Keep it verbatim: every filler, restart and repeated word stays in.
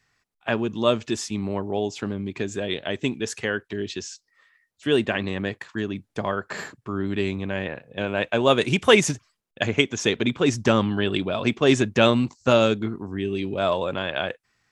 I would love to see more roles from him, because I, I think this character is just, it's really dynamic, really dark, brooding. And I, and I, I love it. He plays, I hate to say it, but he plays dumb really well. He plays a dumb thug really well. And I, I